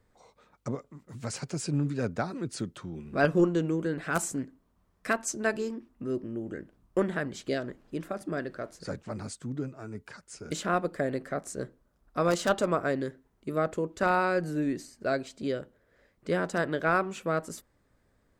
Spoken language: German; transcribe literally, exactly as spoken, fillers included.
Aber was hat das denn nun wieder damit zu tun? Weil Hunde Nudeln hassen. Katzen dagegen mögen Nudeln. Unheimlich gerne. Jedenfalls meine Katze. Seit wann hast du denn eine Katze? Ich habe keine Katze. Aber ich hatte mal eine. Die war total süß, sag ich dir. Die hatte halt ein rabenschwarzes